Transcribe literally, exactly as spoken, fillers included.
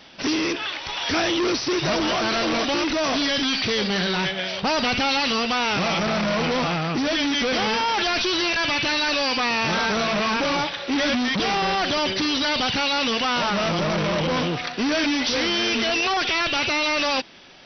Can you see the wonder of God? Here he came. Oh, Batala Noma. Here he came. Oh, don't choose the Batala Noma. Oh, don't choose the Batala Noma. Here he came.